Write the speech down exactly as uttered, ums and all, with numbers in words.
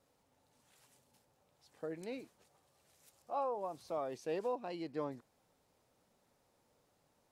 It's pretty neat. Oh, I'm sorry, Sable. How you doing?